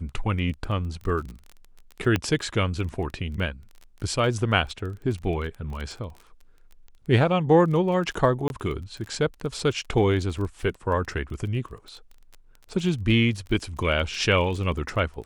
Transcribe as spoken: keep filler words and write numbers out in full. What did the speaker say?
twenty tons burden, carried six guns and fourteen men, besides the master, his boy, and myself. We had on board no large cargo of goods, except of such toys as were fit for our trade with the negroes, such as beads, bits of glass, shells, and other trifles.